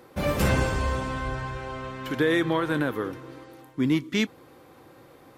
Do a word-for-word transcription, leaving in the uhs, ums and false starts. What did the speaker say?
Today, more than ever, we need people